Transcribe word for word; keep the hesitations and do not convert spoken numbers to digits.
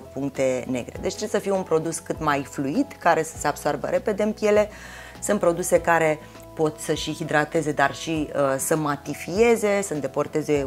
puncte negre. Deci trebuie să fie un produs cât mai fluid, care să se absoarbă repede în piele. Sunt produse care pot să și hidrateze, dar și uh, să matifieze, să îndeporteze